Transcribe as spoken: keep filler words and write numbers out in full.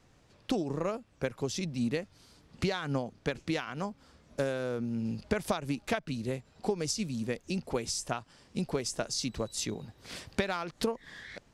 tour, per così dire, piano per piano, ehm, per farvi capire come si vive in questa, in questa situazione. Peraltro